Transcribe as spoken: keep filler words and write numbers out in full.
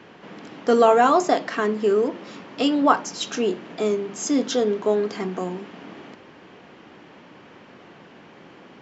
The Laurels At Cairnhill Eng Watt Street and Ci Zheng Gong Temple